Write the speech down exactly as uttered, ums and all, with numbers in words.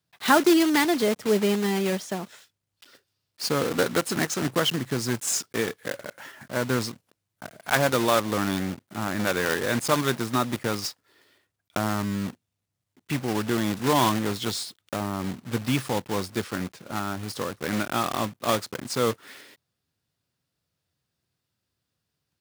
How do you manage it within uh, yourself? So that, that's an excellent question because it's it, uh, there's I had a lot of learning uh, in that area, and some of it is not because um, people were doing it wrong. It was just um, the default was different uh, historically, and I'll, I'll explain. So